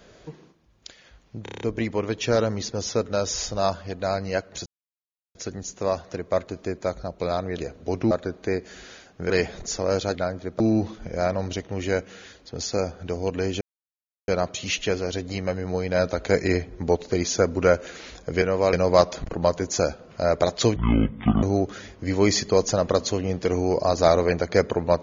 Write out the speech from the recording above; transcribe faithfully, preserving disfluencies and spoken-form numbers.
Dobrý podvečer. My jsme se dnes na jednání jak předsednictva tripartity, tak na plenární bodů tripartity byly celé řady jednání tripartitů. Já jenom řeknu, že jsme se dohodli, že na příště zařadíme mimo jiné také i bod, který se bude věnovat, věnovat problematice pracovního trhu, vývoji situace na pracovním trhu a zároveň také problematice